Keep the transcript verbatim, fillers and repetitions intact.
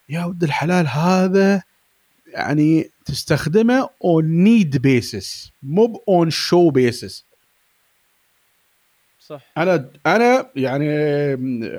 يا ود الحلال هذا يعني تستخدمه on need basis مو on show basis. صح. أنا أنا يعني